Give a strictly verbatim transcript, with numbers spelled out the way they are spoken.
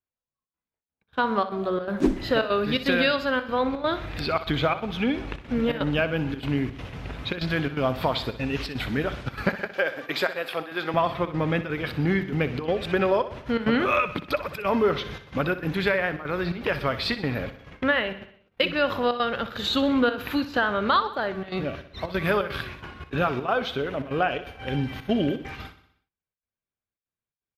Gaan wandelen. Zo, Jut en Jules zijn aan het wandelen. Het is acht uur 's avonds nu. Ja. En jij bent dus nu zesentwintig uur aan het vasten en ik sinds vanmiddag. Ik zei net van, dit is normaal gesproken het moment dat ik echt nu de McDonald's binnenloop. Mm-hmm. uh, patat en hamburgers. Maar dat, en toen zei jij, maar dat is niet echt waar ik zin in heb. Nee, ik wil gewoon een gezonde, voedzame maaltijd nu. Ja, als ik heel erg ja, luister naar mijn lijf en voel,